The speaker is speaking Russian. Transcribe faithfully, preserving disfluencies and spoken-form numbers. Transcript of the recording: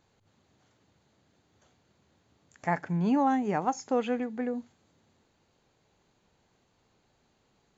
как мило я вас тоже люблю